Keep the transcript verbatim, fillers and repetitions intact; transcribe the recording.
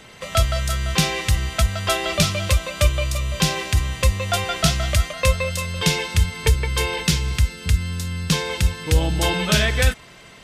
Como hombre que